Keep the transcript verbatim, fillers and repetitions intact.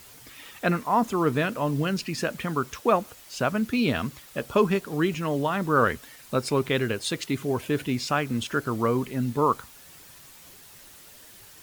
And an author event on Wednesday, September twelfth, seven p.m. at Pohick Regional Library. That's located at sixty-four fifty Seiden Stricker Road in Burke.